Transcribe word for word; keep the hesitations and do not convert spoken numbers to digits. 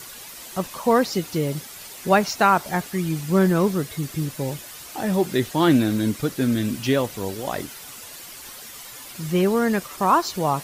Of course it did. Why stop after you've run over two people? I hope they find them and put them in jail for life. They were in a crosswalk